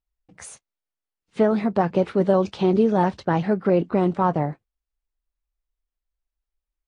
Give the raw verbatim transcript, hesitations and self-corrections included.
Fill her bucket with old candy left by her great-grandfather.